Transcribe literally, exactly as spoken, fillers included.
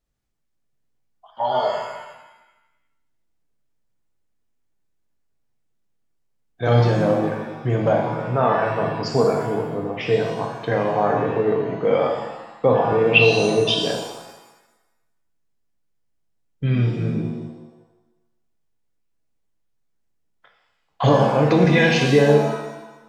哦，了解了解，明白，那还蛮不错的。如果说能适应的话，这样的话也会有一个更好的一个生活的一个体验。嗯嗯。哦，而冬天时间